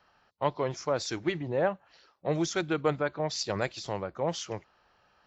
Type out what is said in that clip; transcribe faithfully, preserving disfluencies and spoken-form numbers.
encore une fois à ce webinaire. On vous souhaite de bonnes vacances s'il y en a qui sont en vacances.